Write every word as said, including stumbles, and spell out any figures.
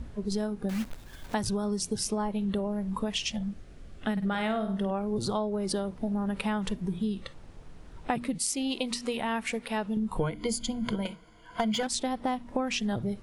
was open, as well as the sliding door in question, and my own door was always open on account of the heat. I could see into the after cabin quite distinctly, and just at that portion of it